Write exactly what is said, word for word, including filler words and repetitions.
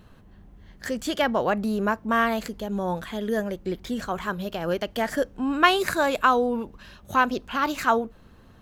คือที่แกบอกว่าดีมากๆเนี่ยคือแกมองแค่เรื่องเล็กๆที่เขาทำให้แกเว้ยแต่แกคือไม่เคยเอาความผิดพลาดที่เขา